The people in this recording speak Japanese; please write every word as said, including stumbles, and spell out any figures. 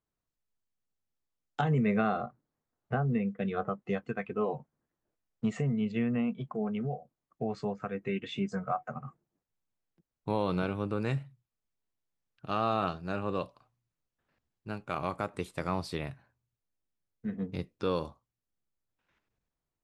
アニメが何年かにわたってやってたけど、にせんにじゅうねん以降にも放送されているシーズンがあったかな。おー、なるほどね。ああ、なるほど。なんか分かってきたかもしれん。うんうん。えっと、